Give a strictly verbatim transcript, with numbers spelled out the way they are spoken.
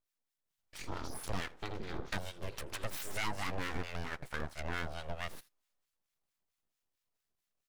sehr, sehr nah an mir anfangen. Also du bist